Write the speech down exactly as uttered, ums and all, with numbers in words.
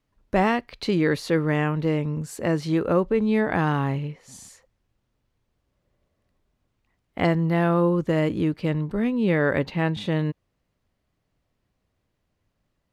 back to your surroundings as you open your eyes. And know that you can bring your attention